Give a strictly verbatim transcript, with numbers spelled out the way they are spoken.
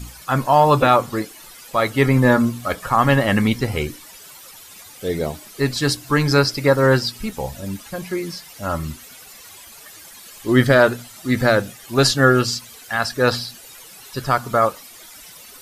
I'm all about bring, by giving them a common enemy to hate. There you go. It just brings us together as people and countries. Um, we've had we've had listeners ask us to talk about